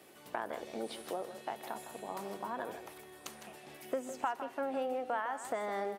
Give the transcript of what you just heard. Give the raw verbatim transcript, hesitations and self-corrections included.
about an inch float effect off the wall on the bottom. This is Poppy from Hang Your Glass, and